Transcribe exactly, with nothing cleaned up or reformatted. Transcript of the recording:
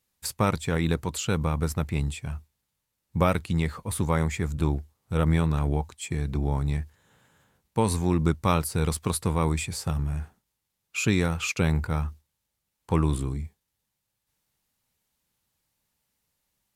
Wsparcia, ile potrzeba, bez napięcia. Barki niech osuwają się w dół, ramiona, łokcie, dłonie. Pozwól, by palce rozprostowały się same. Szyja, szczęka, poluzuj.